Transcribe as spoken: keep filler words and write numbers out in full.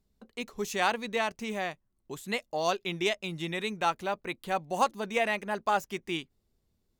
ਇੱਕ ਹੁਸ਼ਿਆਰ ਵਿਦਿਆਰਥੀ ਹੈ। ਉਸਨੇ ਆਲ ਇੰਡੀਆ ਇੰਜੀਨੀਅਰਿੰਗ ਦਾਖਲਾ ਪ੍ਰੀਖਿਆ ਬਹੁਤ ਵਧੀਆ ਰੈਂਕ ਨਾਲ ਪਾਸ ਕੀਤੀ।